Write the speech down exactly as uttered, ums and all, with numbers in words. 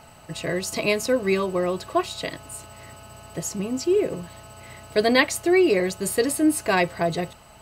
researchers to answer real-world questions. This means you. For the next three years, the Citizen Sky Project